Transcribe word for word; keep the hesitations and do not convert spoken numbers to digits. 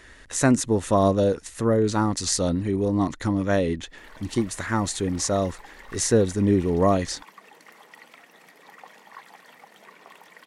sensible father throws out a son who will not come of age and keeps the house to himself. It serves the noodle right.